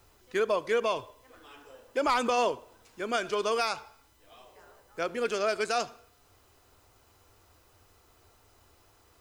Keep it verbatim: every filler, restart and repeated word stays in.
幾多步？幾多步？一萬步。一萬步，有冇人做到㗎？有。有邊個做到嘅？舉手。